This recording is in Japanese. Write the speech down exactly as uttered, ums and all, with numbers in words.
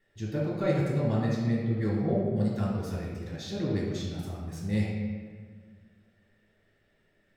住宅開発のマネジメント業務を主に担当されていらっしゃる上吉名さんですね。